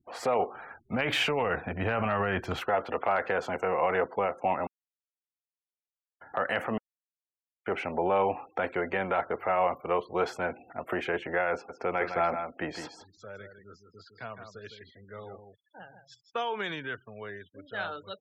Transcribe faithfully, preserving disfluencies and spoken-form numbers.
So make sure, if you haven't already, to subscribe to the podcast on your favorite audio platform. Our information description below. Thank you again, Doctor Powell, and for those listening, I appreciate you guys. Until next time, time peace. peace. This, this conversation can go so many different ways. Which